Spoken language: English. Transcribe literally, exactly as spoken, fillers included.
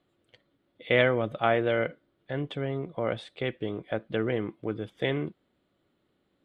Air was either entering or escaping at the rim with a thin